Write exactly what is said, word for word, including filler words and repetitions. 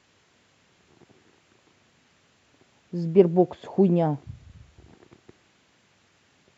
sberbox хуйня